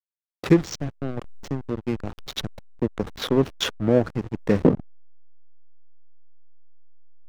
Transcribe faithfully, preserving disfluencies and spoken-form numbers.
Тэр сайхан урдсын зургийг авч чадахгүй буцвал ч муу хэрэг дээ.